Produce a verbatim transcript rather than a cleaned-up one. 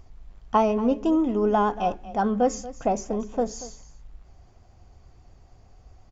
I am meeting Lulah at Gambas Crescent first.